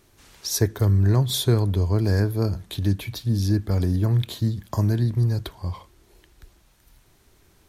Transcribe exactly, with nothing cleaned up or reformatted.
C'est comme lanceur de relève qu'il est utilisé par les Yankees en éliminatoires.